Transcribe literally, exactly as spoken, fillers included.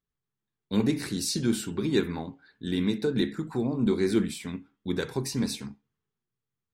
On décrit ci-dessous brièvement les méthodes les plus courantes de résolution ou d'approximation.